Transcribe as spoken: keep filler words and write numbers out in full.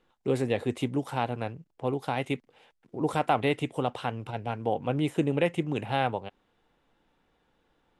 โดยส่วนใหญ่คือทิปลูกค้าทั้งนั้นเพราะลูกค้าให้ทิปลูกค้าต่างประเทศทิปคนละพันพันพันบอกมันมีคืนนึงไม่ได้ทิปหมื่นห้าบอกไง